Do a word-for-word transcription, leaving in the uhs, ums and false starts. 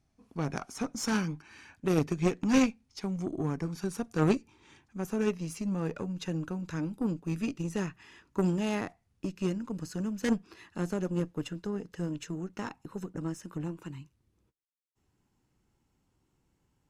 và đã sẵn sàng để thực hiện ngay trong vụ đông xuân sắp tới. Và sau đây thì xin mời ông Trần Công Thắng cùng quý vị thính giả cùng nghe ý kiến của một số nông dân do đồng nghiệp của chúng tôi thường trú tại khu vực đồng bằng sông Cửu Long phản ánh.